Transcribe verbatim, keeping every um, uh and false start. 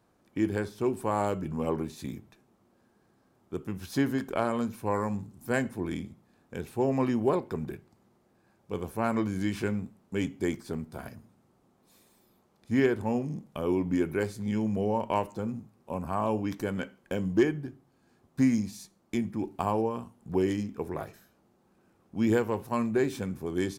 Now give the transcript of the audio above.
It has so far been well received. The Pacific Islands Forum, thankfully, has formally welcomed it, but the final decision may take some time. Here at home, I will be addressing you more often on how we can embed peace into our way of life. We have a foundation for this